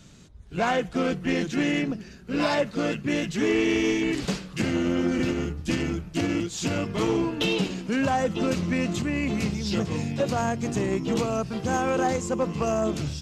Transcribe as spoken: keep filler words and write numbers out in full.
Life could be a dream, life could be a dream. Do, do, do, do, shaboom. Life could be a dream. Shaboom. If I could take you up in paradise up above.